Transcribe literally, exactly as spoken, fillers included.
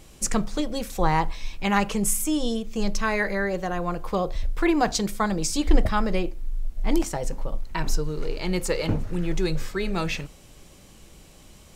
It's completely flat, and I can see the entire area that I want to quilt pretty much in front of me. So you can accommodate any size of quilt. Absolutely, and it's a, and when you're doing free motion,